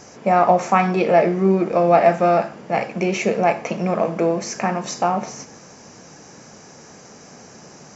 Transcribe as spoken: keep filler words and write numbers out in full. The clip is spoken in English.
ya or find it like rude or whatever, like they should like take note of those kind of stuffs.